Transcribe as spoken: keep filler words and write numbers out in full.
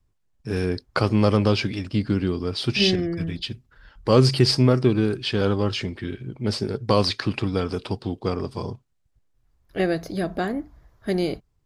Ee, kadınlardan daha çok ilgi görüyorlar suç işledikleri Hmm. için. Bazı kesimlerde öyle şeyler var çünkü. Mesela bazı kültürlerde, topluluklarda falan. Evet ya ben hani